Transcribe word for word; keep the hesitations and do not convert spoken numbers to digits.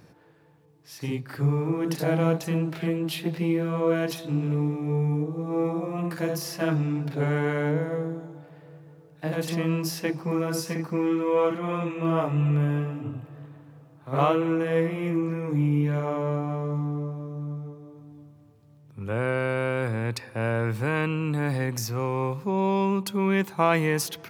Sicut erat in principio et nunc et semper, et in saecula saeculorum. Amen. Alleluia. Let heaven exult with highest